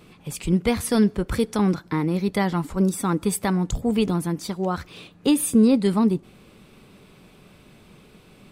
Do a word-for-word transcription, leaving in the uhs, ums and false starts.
Est-ce qu'une personne peut prétendre à un héritage en fournissant un testament trouvé dans un tiroir et signé devant des